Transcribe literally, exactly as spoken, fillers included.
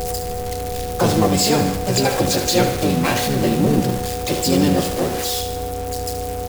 Cosmovisión es la concepción e imagen del mundo que tienen los pueblos.